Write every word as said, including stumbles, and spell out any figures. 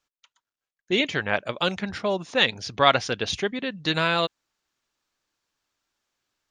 The Internet of uncontrolled things brought us a distributed denial